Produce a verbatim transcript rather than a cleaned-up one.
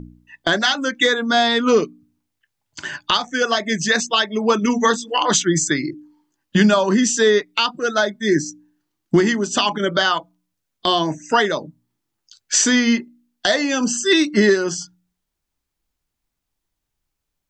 And I look at it, man, look, I feel like it's just like what Lou versus Wall Street said. You know, he said, I feel like this when he was talking about um, Fredo. See, A M C is